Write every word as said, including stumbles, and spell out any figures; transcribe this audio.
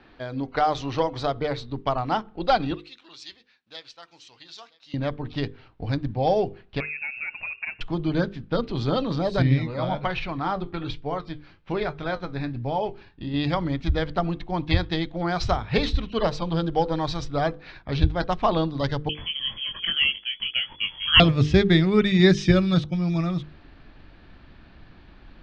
é, no caso, os Jogos Abertos do Paraná, o Danilo, que inclusive deve estar com um sorriso aqui, né? Porque o handebol, que é durante tantos anos, né, Danilo? Sim, claro. É um apaixonado pelo esporte, foi atleta de handebol e realmente deve estar muito contente aí com essa reestruturação do handebol da nossa cidade. A gente vai estar falando daqui a pouco. Obrigado você, Benhuri, e esse ano nós comemoramos